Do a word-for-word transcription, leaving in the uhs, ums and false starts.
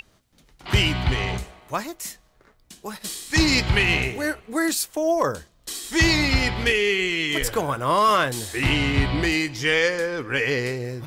Feed me. What? What? Feed me. Where? Where's four? Feed me. What's going on? Feed me, Jared.